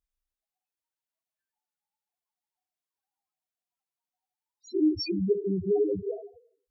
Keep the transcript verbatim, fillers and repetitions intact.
Sí, sí, definitivamente.